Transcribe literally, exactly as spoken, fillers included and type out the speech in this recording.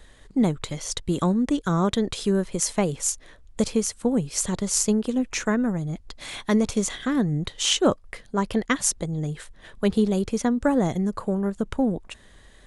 noticed beyond the ardent hue of his face that his voice had a singular tremor in it, and that his hand shook like an aspen leaf when he laid his umbrella in the corner of the porch.